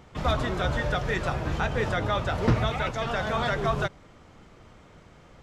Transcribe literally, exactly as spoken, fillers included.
到千十、千十、八十，哎，八十、九十、九十、九十、九十、九十。